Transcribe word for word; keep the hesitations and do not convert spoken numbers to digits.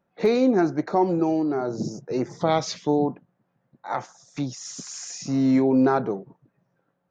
Pain has become known as a fast food aficionado.